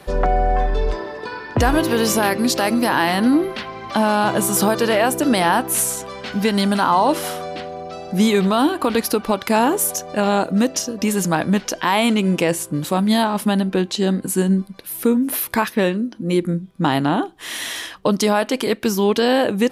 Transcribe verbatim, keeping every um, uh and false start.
Damit würde ich sagen, steigen wir ein. Äh, es ist heute der erste März. Wir nehmen auf, wie immer, Kontextur-Podcast, äh, mit, dieses Mal mit einigen Gästen. Vor mir auf meinem Bildschirm sind fünf Kacheln neben meiner. Und die heutige Episode wird